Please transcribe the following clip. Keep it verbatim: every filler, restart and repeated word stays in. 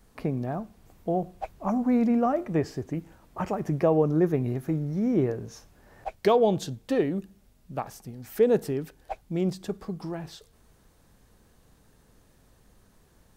king now, or I really like this city, I'd like to go on living here for years. Go on to do, that's the infinitive, means to progress